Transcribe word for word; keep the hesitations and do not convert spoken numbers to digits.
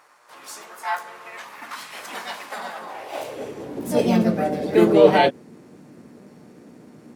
You see what's happening here? So younger brother. Google had